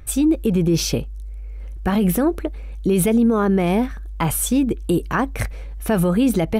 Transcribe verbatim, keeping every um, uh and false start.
toxines et des déchets. Par exemple, les aliments amers, acides et âcres favorisent la perméabilité